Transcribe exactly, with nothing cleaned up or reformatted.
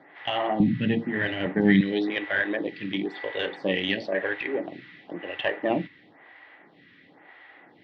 Um, but if you're in a very noisy environment, it can be useful to say, "Yes, I heard you, and I'm I'm gonna type now."